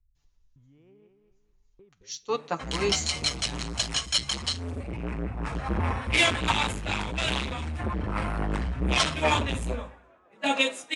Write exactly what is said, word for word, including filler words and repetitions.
Что такое семья?